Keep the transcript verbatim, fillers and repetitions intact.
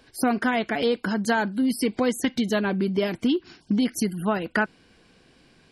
संकायका एक हजार दुई सय पैंसठी जना विद्यार्थी दीक्षित भएका